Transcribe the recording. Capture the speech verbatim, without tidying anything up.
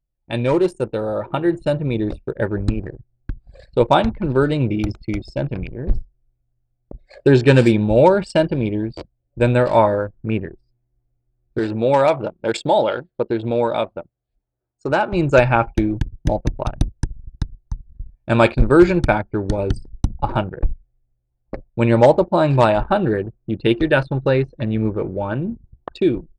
And notice that there are one hundred centimeters for every meter. So if I'm converting these to centimeters, there's going to be more centimeters than there are meters. There's more of them. They're smaller, but there's more of them. So that means I have to multiply. And my conversion factor was one hundred. When you're multiplying by one hundred, you take your decimal place and you move it one, two,